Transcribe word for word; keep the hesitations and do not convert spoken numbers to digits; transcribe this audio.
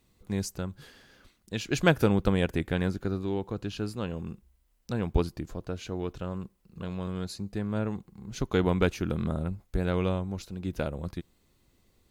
néztem, és, és megtanultam értékelni ezeket a dolgokat, és ez nagyon, nagyon pozitív hatása volt rám, megmondom őszintén, mert sokkal jobban becsülöm már például a mostani gitáromat is.